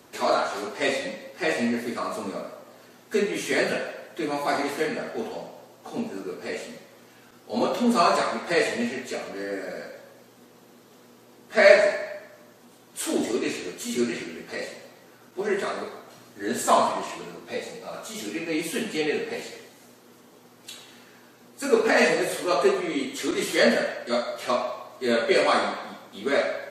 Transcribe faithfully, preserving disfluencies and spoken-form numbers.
敲打时候拍弦，拍弦是非常重要的。根据旋转，对方发球的旋转不同，控制这个拍弦。我们通常讲的拍弦是讲的拍子触球的时候、击球的时候的拍弦，不是讲这个人上去的时候这个拍弦啊，击球的那一瞬间的拍弦。这个拍弦呢，除了根据球的旋转要调呃变化以以外，